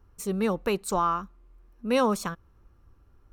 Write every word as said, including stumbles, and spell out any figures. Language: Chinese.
是没有被抓，没有想